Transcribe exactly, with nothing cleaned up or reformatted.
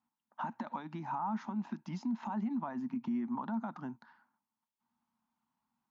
hat der EuGH schon für diesen Fall Hinweise gegeben, oder Katrin?